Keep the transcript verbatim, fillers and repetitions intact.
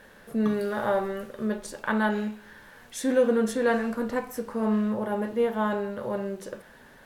ähm, mit anderen Schülerinnen und Schülern in Kontakt zu kommen oder mit Lehrern und